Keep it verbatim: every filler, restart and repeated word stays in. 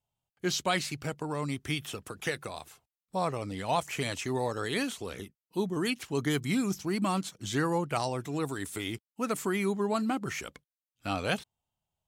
is spicy pepperoni pizza for kickoff. But on the off chance your order is late, Uber Eats will give you three months, zero dollar delivery fee with a free Uber One membership. Now that's